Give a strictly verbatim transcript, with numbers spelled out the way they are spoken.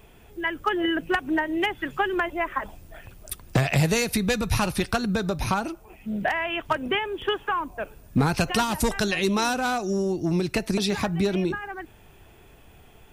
الكل طلبنا، الناس الكل ما جا حد. هذايا في باب بحر، في قلب باب بحر، اي قدام شو سنتر، معناتها طلع فوق العماره ومن الكتر يجي حب يرمي.